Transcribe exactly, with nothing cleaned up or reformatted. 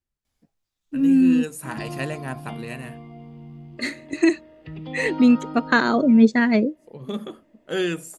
อัอืนนี้คือมสายใช้แรงงานสัตว์เลยนะเนี่ย มิงกับมะพร้าวไม่ใช่ โอ้เออ